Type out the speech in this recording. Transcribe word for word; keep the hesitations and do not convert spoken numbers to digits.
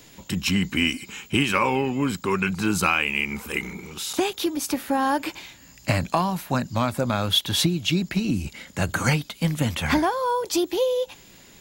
To G P. He's always good at designing things. Thank you, Mister Frog. And off went Martha Mouse to see G P, the great inventor. Hello, G P.